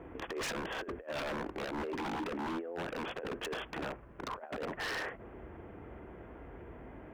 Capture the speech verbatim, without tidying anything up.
stations, um, you know, maybe eat a meal instead of just, you know, crowding.